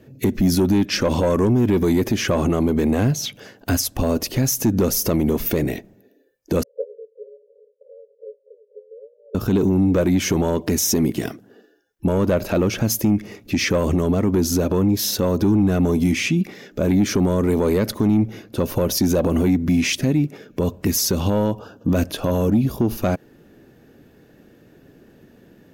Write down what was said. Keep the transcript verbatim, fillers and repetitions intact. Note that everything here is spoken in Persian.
اپیزود چهارم روایت شاهنامه به نثر از پادکست داستامینوفنه. داخل اون برای شما قصه میگم. ما در تلاش هستیم که شاهنامه رو به زبانی ساده و نمایشی برای شما روایت کنیم تا فارسی زبانهای بیشتری با قصه ها و تاریخ و فر...